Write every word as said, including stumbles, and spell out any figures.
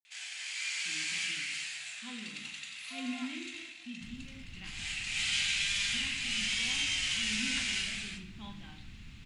Allora, è il momento di dire grazie. Grazie di cuore alle mie colleghe di Toda